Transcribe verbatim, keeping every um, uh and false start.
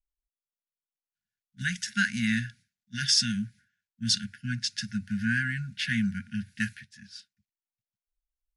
Later that year, Lassault was appointed to the Bavarian Chamber of Deputies.